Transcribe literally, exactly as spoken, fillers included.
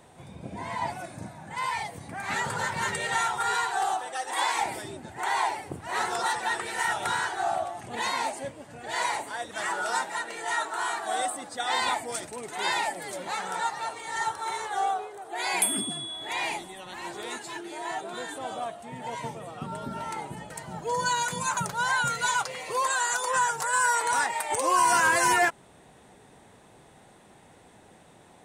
Esse tchau já foi. Foi, foi. A menina vai com a gente. Vamos saudar aqui e voltamos lá. Tá bom, tranquilo. Ua, ua, mano! Ua, ua, mano! Vai! Ua,